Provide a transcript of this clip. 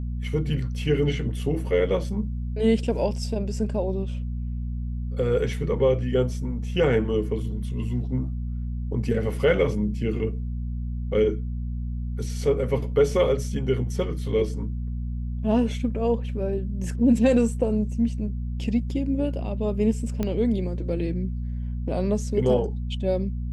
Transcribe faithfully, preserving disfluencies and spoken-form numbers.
Ich würde die Tiere nicht im Zoo freilassen. Nee, ich glaube auch, das wäre ein bisschen chaotisch. Äh, ich würde aber die ganzen Tierheime versuchen zu besuchen und die einfach freilassen, die Tiere. Weil es ist halt einfach besser, als die in deren Zelle zu lassen. Ja, das stimmt auch. Ich, weil es kann sein, dass es dann ziemlich einen Krieg geben wird, aber wenigstens kann dann irgendjemand überleben. Weil anders wird halt Genau. sterben.